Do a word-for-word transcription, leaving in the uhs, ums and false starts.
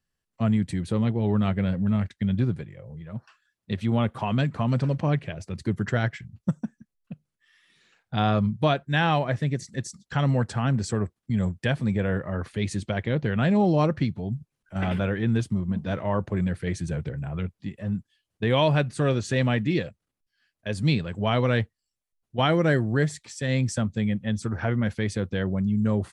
on YouTube. So I'm like, well, we're not gonna we're not gonna do the video. You know, if you want to comment, comment on the podcast. That's good for traction. um, but now I think it's it's kind of more time to sort of, you know, definitely get our, our faces back out there. And I know a lot of people uh, that are in this movement that are putting their faces out there now. They're and they all had sort of the same idea as me. Like, why would I? Why would I risk saying something and, and sort of having my face out there when you know